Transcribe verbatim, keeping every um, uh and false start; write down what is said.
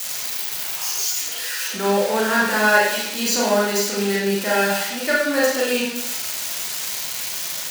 No onhan tää iso onnistuminen, mikä, mikä mun mielestä oli